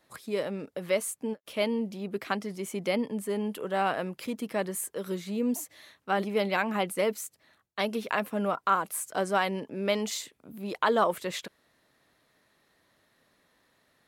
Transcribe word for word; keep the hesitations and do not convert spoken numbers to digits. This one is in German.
hier im Westen kennen, die bekannte Dissidenten sind oder ähm, Kritiker des Regimes, war Li Wenliang halt selbst eigentlich einfach nur Arzt, also ein Mensch wie alle auf der Straße.